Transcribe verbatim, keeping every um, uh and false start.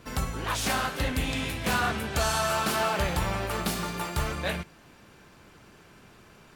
Lasciatemi cantare.